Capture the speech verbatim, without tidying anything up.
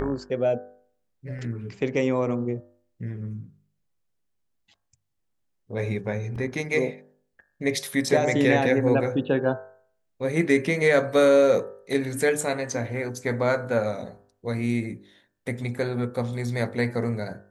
उसके बाद फिर कहीं और होंगे। वही भाई देखेंगे नेक्स्ट तो फ्यूचर में क्या क्या होगा, फ्यूचर का वही देखेंगे। अब रिजल्ट्स आने चाहिए, उसके बाद वही टेक्निकल कंपनीज में अप्लाई करूंगा।